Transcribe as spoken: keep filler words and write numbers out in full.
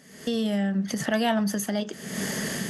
إيه، بتتفرجي على مسلسلات؟